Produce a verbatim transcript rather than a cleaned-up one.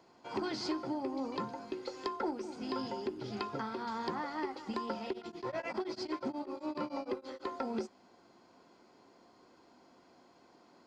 खुशबू उसी की आती है, खुशबू